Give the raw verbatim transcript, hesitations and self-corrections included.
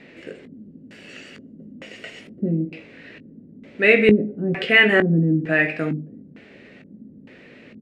think maybe I can have an impact on